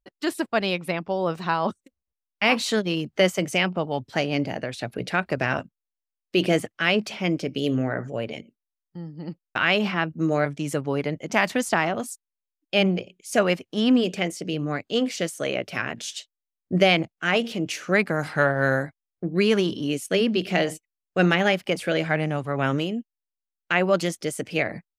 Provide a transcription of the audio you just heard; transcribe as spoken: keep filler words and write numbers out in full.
just a funny example of how. Actually, this example will play into other stuff we talk about because I tend to be more avoidant. Mm-hmm. I have more of these avoidant attachment styles. And so if Amy tends to be more anxiously attached, then I can trigger her really easily because when my life gets really hard and overwhelming, I will just disappear.